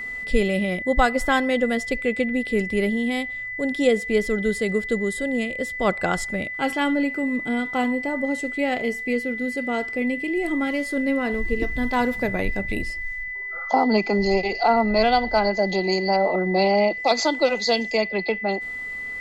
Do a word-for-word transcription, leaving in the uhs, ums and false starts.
खेले हैं। वो पाकिस्तान में डोमेस्टिक क्रिकेट भी खेलती रही हैं। उनकी एस बी एस उर्दू से गुफ्तगू सुनिए इस पॉडकास्ट में। अस्सलाम वालेकुम कानिता, बहुत शुक्रिया एस बी एस उर्दू से बात करने के लिए। हमारे सुनने वालों के लिए अपना तारुफ करवाइएगा प्लीज। अस्सलाम वालेकुम जी, आ, मेरा नाम कानिता जलील है और मैं पाकिस्तान को रिप्रेजेंट किया क्रिकेट में।